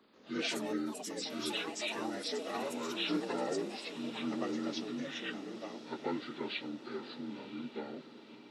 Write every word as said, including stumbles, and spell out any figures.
A qualificação é fundamental.